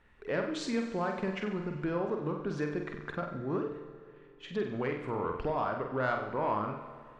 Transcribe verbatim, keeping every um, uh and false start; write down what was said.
Ever see a flycatcher with a bill that looked as if it could cut wood? She didn't wait for a reply, but rattled on.